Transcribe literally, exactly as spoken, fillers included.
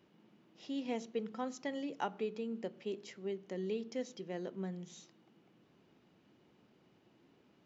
He has been constantly updating the page with the latest developments.